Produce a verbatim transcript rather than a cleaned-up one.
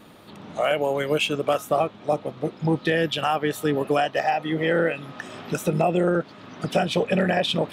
All right, well, we wish you the best luck, luck with Mooptij, and obviously we're glad to have you here, and just another potential international